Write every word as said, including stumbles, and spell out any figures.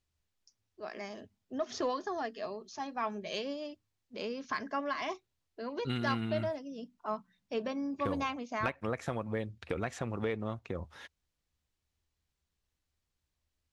gọi là núp xuống xong rồi kiểu xoay vòng để để phản công lại ấy. Mình không biết Ừ, đọc bên đó là cái gì. Ờ thì bên vô Việt Nam kiểu thì sao? lách lách sang một bên, kiểu lách sang một bên đúng không, kiểu